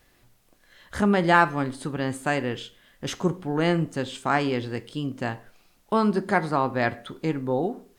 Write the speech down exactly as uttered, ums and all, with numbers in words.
Ramalhavam-lhe sobrancelhas as corpulentas faias da quinta onde Carlos Alberto herdou,